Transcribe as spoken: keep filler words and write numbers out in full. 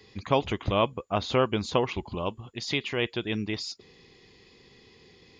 Culture Club, a Serbian social club, is situated in this.